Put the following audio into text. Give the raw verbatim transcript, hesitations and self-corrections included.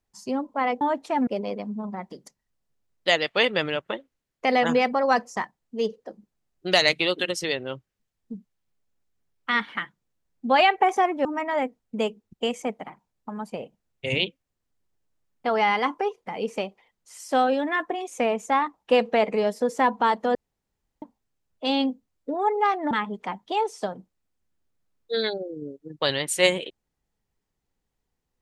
para noche que le demos un ratito. Dale, pues, envíamelo, pues. Te lo Ah, envié por WhatsApp. Listo. dale, aquí lo estoy recibiendo. Ajá. Voy a empezar yo más o menos de, de qué se trata. ¿Cómo se? Ok. Te voy a dar las pistas. Dice, soy una princesa que perdió sus zapatos en una noche mágica. ¿Quién soy? Mm, bueno, ese